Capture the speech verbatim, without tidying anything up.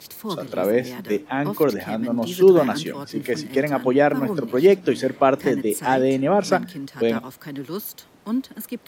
a través de Anchor dejándonos su donación. Así que si quieren apoyar nuestro proyecto y ser parte de A D N Barça, pueden